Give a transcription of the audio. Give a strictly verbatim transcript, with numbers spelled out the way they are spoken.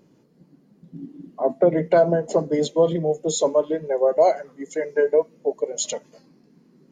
After retirement from baseball, he moved to Summerlin, Nevada and befriended a poker instructor.